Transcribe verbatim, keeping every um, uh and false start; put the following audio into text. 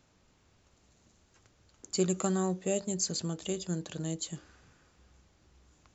телеканал пятница смотреть в интернете